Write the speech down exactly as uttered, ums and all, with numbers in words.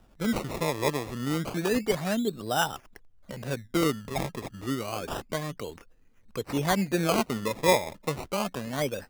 Then she saw Rubbles and Moon laid her hand and laughed, and her big, black blue eyes sparkled. But she hadn't been laughing before, or sparkling either.